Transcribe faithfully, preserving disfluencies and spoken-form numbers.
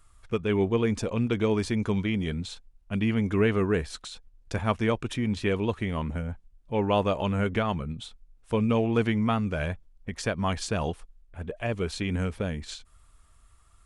that they were willing to undergo this inconvenience, and even graver risks, to have the opportunity of looking on her, or rather on her garments, for no living man there, except myself, had ever seen her face.